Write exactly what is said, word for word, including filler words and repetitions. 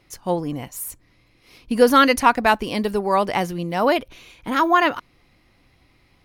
It's holiness. He goes on to talk about the end of the world as we know it. And I want to